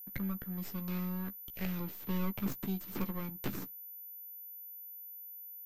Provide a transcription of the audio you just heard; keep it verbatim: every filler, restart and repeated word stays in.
como comisionado a Alfredo Castillo Cervantes.